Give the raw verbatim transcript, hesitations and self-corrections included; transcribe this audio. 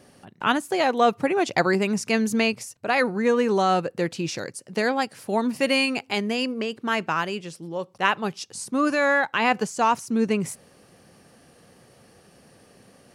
Honestly, I love pretty much everything Skims makes, but I really love their t-shirts. They're like form-fitting and they make my body just look that much smoother. I have the soft smoothing